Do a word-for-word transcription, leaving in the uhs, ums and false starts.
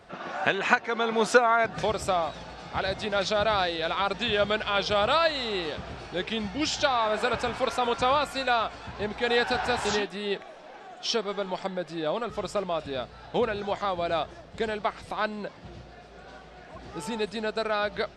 الحكم المساعد. فرصة على الدين أجاراي، العرضية من أجاراي لكن بوشتا ما زالت الفرصة متواصلة، إمكانية التسديد نادي الشباب المحمدية. هنا الفرصة الماضية، هنا المحاولة، كان البحث عن زين الدين دراج.